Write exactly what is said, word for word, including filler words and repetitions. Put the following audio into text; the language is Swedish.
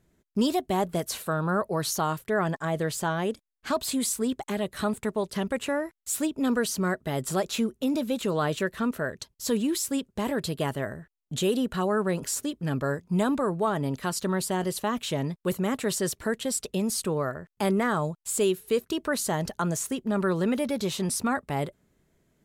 Need a bed that's firmer or softer on either side? Helps you sleep at a comfortable temperature? Sleep Number Smart Beds let you individualize your comfort, so you sleep better together. J D Power ranks Sleep Number number one in customer satisfaction with mattresses purchased in-store. And now, save fifty percent on the Sleep Number Limited Edition Smart Bed